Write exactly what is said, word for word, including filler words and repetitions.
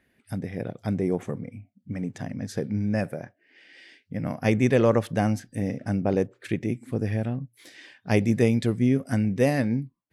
and the Herald, and they offered me many times. I said, never. You know, I did a lot of dance uh, and ballet critique for the Herald. I did the interview, and then